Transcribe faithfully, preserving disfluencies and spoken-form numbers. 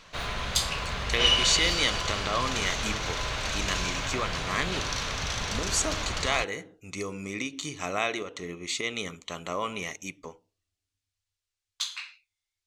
Televisheni ya mtandaoni ya Ipo inamilikiwa na nani? Musa Kitale ndio mmiliki halali wa televisheni ya mtandaoni ya Ipo.